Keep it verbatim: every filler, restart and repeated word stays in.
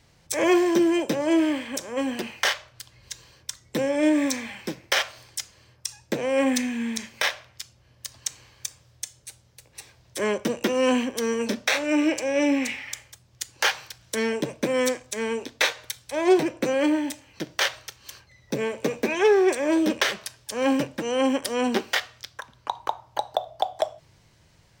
Mm, mm, mm, mm, mm. Mm, mm, mm, mm, mm, mm. Mm, mm, mm, mm, mm, mm. Mm, mm, mm, mm, mm, mm.